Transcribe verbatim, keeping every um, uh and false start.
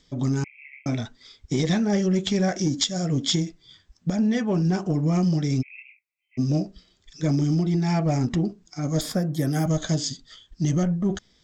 gonala era n'ayolekera ekyalo kye banne bonna olwamulenga nga mwe muli n'abantu abasajja n'abakazi ne badduka